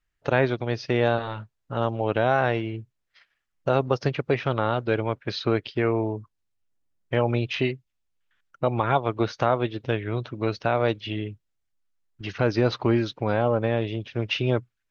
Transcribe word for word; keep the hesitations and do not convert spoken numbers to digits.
Atrás eu comecei a, a namorar e estava bastante apaixonado. Era uma pessoa que eu realmente amava, gostava de estar junto, gostava de, de fazer as coisas com ela, né? A gente não tinha